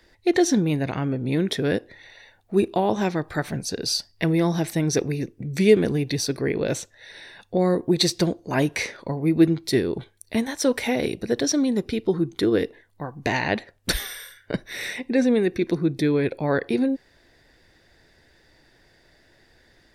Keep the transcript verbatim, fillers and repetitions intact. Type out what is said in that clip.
It doesn't mean that I'm immune to it. We all have our preferences, and we all have things that we vehemently disagree with, or we just don't like, or we wouldn't do. And that's okay, but that doesn't mean that people who do it are bad. It doesn't mean that people who do it are even